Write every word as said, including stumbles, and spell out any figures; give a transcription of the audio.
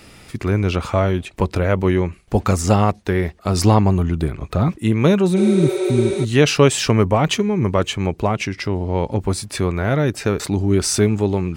Світлини жахають потребою показати зламану людину, так? І ми розуміємо, є щось, що ми бачимо. Ми бачимо плачучого опозиціонера, і це слугує символом